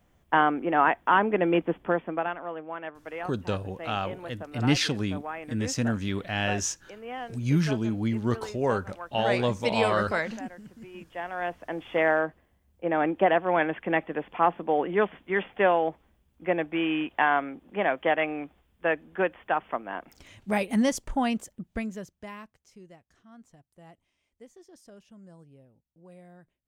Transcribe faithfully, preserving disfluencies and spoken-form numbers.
Um, you know, I, I'm going to meet this person, but I don't really want everybody else to have the same uh, in with them that initially I do, so in this interview, them? as end, usually we record really all right. of Video our... record. It's better to be generous and share, you know, and get everyone as connected as possible. You're, you're still going to be, um, you know, getting the good stuff from that. Right, and this point brings us back to that concept that this is a social milieu where